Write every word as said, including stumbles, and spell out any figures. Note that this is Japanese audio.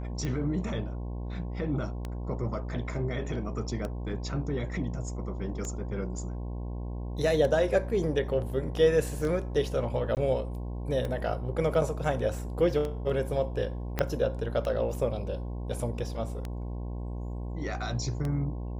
自分みたいな変なことばっかり考えてるのと違ってちゃんと役に立つことを勉強されてるんですね。いやいや、大学院でこう文系で進むって人の方がもうね、なんか僕の観測範囲ではすごい情熱持ってガチでやってる方が多そうなんで、いや尊敬します。いや自分